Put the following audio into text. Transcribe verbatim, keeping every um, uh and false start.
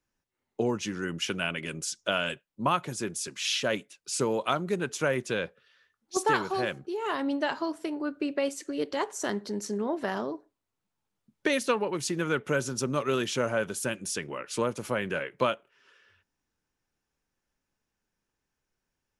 orgy room shenanigans. Uh, Mark is in some shite, so I'm going to try to well, stay with whole, him. Yeah, I mean, that whole thing would be basically a death sentence in Orville. Based on what we've seen of their presence, I'm not really sure how the sentencing works. We'll have to find out. But